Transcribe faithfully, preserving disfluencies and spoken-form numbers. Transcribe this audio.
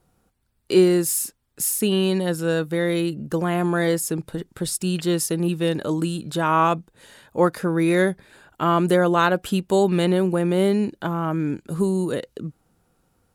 is seen as a very glamorous and p- prestigious and even elite job or career. Um, there are a lot of people, men and women, um, who